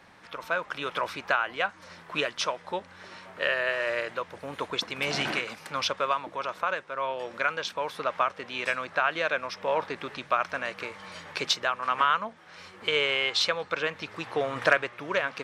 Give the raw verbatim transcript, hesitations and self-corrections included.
il trofeo Clio Trophy Italia qui al Ciocco, eh, dopo appunto questi mesi che non sapevamo cosa fare, però un grande sforzo da parte di Renault Italia, Renault Sport e tutti i partner che, che ci danno una mano, e siamo presenti qui con tre vetture, anche